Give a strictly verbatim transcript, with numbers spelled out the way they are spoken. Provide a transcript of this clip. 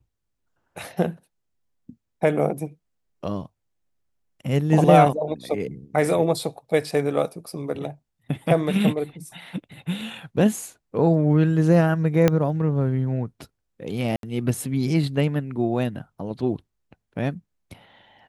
حلوة دي. اه. اللي والله زي عايز اقوم اشرب عايز اقوم اشرب كوباية شاي دلوقتي، اقسم بالله. كمل كمل القصة. بس واللي زي عم جابر عمره ما بيموت، يعني بس بيعيش دايما جوانا على طول، فاهم؟